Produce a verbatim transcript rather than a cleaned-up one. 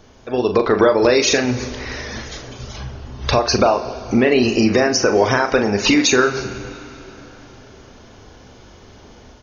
The book of Revelation talks about many events that will happen in the future.